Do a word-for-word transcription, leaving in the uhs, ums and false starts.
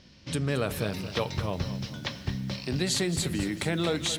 demille f m dot com. In this interview, Ken Loach